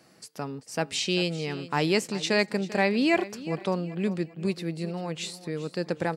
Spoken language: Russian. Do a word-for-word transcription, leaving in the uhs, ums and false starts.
там, с общением. А если человек интроверт, вот он любит быть в одиночестве, вот это прям